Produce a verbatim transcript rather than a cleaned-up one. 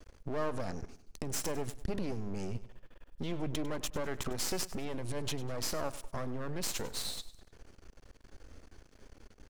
Well then, instead of pitying me, you would do much better to assist me in avenging myself on your mistress."